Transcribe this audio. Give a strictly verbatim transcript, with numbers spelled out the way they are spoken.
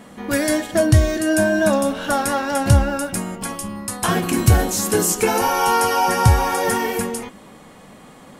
With a little aloha, I can touch the sky.